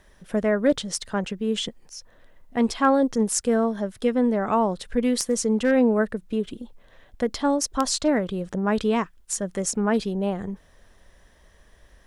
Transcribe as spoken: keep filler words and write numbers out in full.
for their richest contributions, and talent and skill have given their all to produce this enduring work of beauty that tells posterity of the mighty acts of this mighty man.